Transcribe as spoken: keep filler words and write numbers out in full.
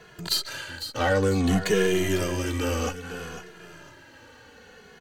Ireland, U K, you know, and uh,